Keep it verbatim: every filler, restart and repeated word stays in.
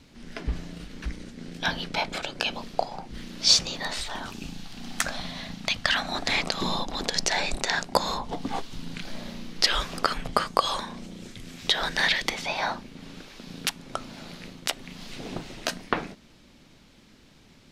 양이 배부르게 먹고 신이 났어요. 네, 그럼 오늘도 모두 잘 자고 좋은 꿈 꾸고 좋은 하루 되세요.